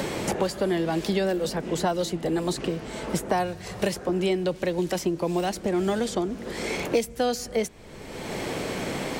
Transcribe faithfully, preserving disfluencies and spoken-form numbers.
puesto en el banquillo de los acusados y tenemos que estar respondiendo preguntas incómodas, pero no lo son. Estos... Est-